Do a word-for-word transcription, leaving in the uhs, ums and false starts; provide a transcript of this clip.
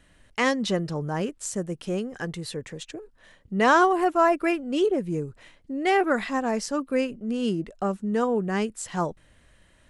And, gentle knight, said the king unto Sir Tristram, now have I great need of you. Never had I so great need of no knight's help.